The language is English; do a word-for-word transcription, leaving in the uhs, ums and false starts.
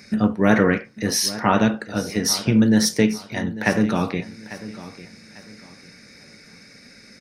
of rhetoric is product of his humanistic and pedagogic